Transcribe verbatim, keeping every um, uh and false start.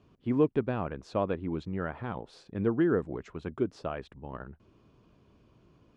He looked about and saw that he was near a house, in the rear of which was a good-sized barn.